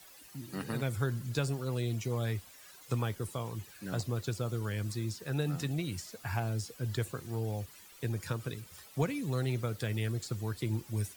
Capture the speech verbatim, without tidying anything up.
mm-hmm. and I've heard doesn't really enjoy the microphone no. as much as other Ramseys. And then no. Denise has a different role in the company. What are you learning about dynamics of working with